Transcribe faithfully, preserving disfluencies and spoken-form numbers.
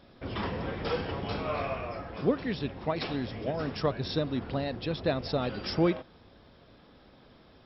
Workers at Chrysler's Warren Truck Assembly plant just outside Detroit